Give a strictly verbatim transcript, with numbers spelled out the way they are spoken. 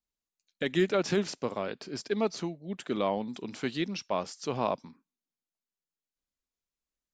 Er gilt als hilfsbereit, ist immerzu gut gelaunt und für jeden Spaß zu haben.